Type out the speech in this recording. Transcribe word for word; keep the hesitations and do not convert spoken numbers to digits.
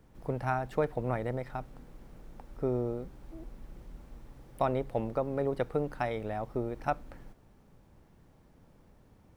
คุณท้าช่วยผมหน่อยได้ไหมครับคือตอนนี้ผมก็ไม่รู้จะพึ่งใครอีกแล้วคือถ้า